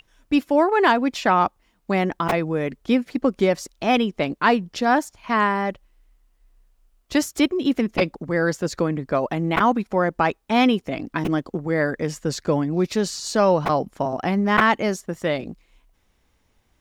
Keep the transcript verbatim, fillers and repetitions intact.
Before, when I would shop, when I would give people gifts, anything, I just had, just didn't even think, where is this going to go? And now before I buy anything, I'm like, where is this going? Which is so helpful. And that is the thing.